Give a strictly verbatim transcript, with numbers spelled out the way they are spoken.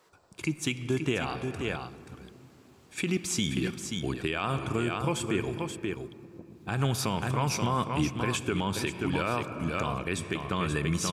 Critique de théâtre. De théâtre. Philippe Cyr, au théâtre Prospero. Prospero. Annonçant franchement et prestement ses couleurs, tout en respectant la mission